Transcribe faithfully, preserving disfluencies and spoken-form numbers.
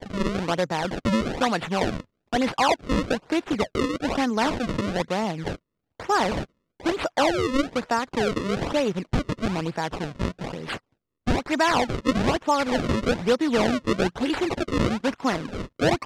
peanut butter bag, so much more. And it's all proof of fifty to eighty percent less than similar brands. Plus, Quince only used for factories with safe and ethical manufacturing practices. Check your bag, more quality of you'll be willing to vacation with Quince.